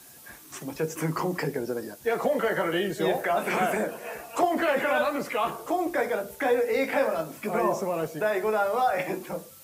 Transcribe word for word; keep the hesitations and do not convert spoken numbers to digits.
間違ってた。今回からじゃないや。いや、今回からでいいですよ。いいですか？すいません。今回から何ですか？今回から使える英会話なんですけど、素晴らしい。だいごだんは、えっと、